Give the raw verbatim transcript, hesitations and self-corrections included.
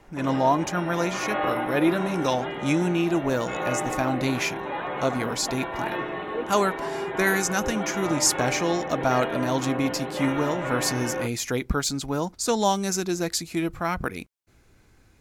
In a long-term relationship or ready to mingle, you need a will as the foundation of your estate plan. However, there is nothing truly special about an L G B T Q will versus a straight person's will, so long as it is executed properly.